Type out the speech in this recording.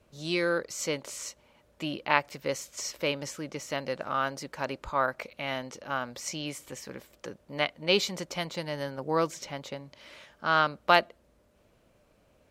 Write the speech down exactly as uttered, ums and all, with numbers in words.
year since the activists famously descended on Zuccotti Park and um, seized the sort of the na- nation's attention and then the world's attention. Um, but